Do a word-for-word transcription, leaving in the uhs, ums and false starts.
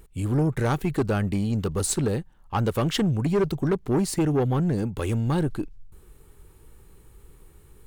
இவ்ளோ டிராஃபிக்க தாண்டி இந்த பஸ்ல அந்த ஃபங்க்ஷன் முடியறதுக்குள்ள போய் சேருவோமான்னு பயமா இருக்கு.